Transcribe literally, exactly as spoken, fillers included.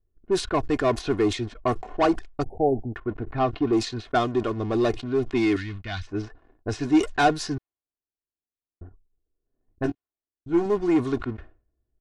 Microscopic observations are quite accordant with the calculations founded on the molecular theory of gases as to the absence and presumably of liquid